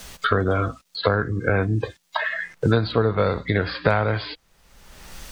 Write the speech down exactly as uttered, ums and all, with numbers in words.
for the start and end, and then sort of a you know status